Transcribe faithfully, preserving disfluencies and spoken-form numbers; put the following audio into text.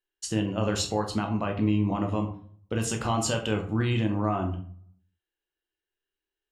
in other sports, mountain biking being one of them, but it's the concept of read and run.